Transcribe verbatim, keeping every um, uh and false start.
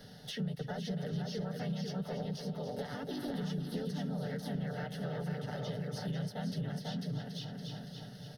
to make a budget that meets your financial financial goal. The happy thing is you feel time alerts on your retro over your budget, so you don't spend too much.